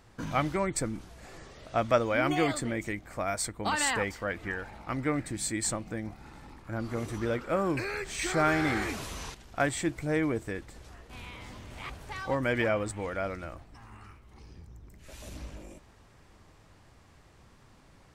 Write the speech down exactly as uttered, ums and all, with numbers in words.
I'm going to... Uh, by the way, I'm Nailed going to make it. a classical I'm mistake out. right here. I'm going to see something, and I'm going to be like, oh, shiny. I should play with it. Or maybe I was bored. I don't know.